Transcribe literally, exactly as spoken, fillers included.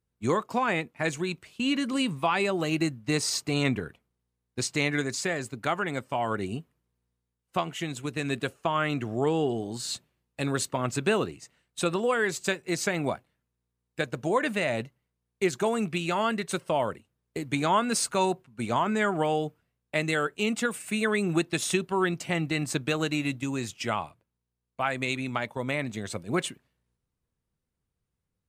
Your client has repeatedly violated this standard, the standard that says the governing authority functions within the defined roles and responsibilities. So the lawyer is, t- is saying what? That the Board of Ed is going beyond its authority, beyond the scope, beyond their role, and they're interfering with the superintendent's ability to do his job by maybe micromanaging or something, which